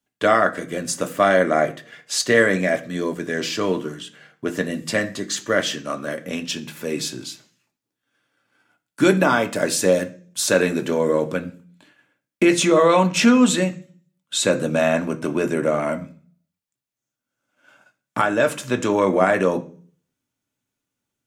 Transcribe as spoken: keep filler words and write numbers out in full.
dark against the firelight, staring at me over their shoulders with an intent expression on their ancient faces. "Good night," I said, setting the door open. "It's your own choosing," said the man with the withered arm. I left the door wide open.